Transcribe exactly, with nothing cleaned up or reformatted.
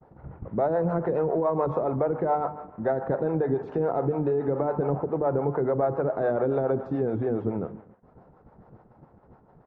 bayan haka ‘yan uwa masu albarka ga kaɗan daga cikin abin da ya gabata na hutuba da muka gabatar a yaren larabci yanzu yanzu nan.